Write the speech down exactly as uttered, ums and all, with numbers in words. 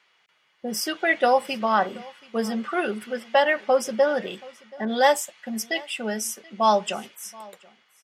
The Super Dolphy body was improved with better posability and less conspicuous ball joints.